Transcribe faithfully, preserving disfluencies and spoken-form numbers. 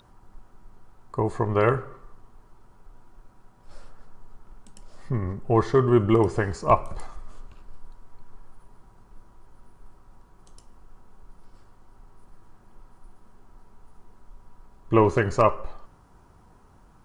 go from there. Hmm, or should we blow things up? Blow things up.